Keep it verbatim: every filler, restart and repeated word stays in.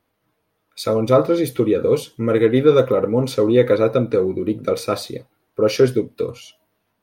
Segons altres historiadors, Margarida de Clermont s'hauria casat amb Teodoric d'Alsàcia, però això és dubtós.